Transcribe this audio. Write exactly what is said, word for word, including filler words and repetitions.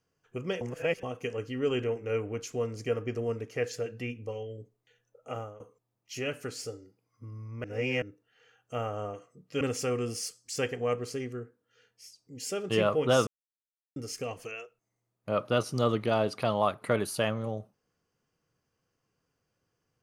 with me on the fast market, like you really don't know which one's going to be the one to catch that deep ball. Uh, Jefferson, man, uh, the Minnesota's second wide receiver, seventeen yeah, points to scoff at. Yep, that's another guy that's kind of like Curtis Samuel.